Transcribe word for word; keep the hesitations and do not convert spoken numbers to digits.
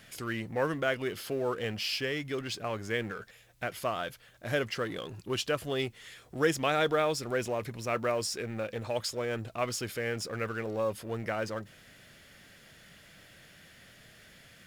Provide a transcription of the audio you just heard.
three, Marvin Bagley at four, and Shai Gilgeous-Alexander at five, ahead of Trae Young, which definitely raised my eyebrows and raised a lot of people's eyebrows in the, in Hawks land. Obviously, fans are never going to love when guys aren't